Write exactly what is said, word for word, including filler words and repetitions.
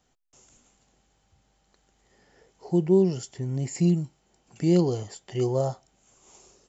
художественный фильм белая стрела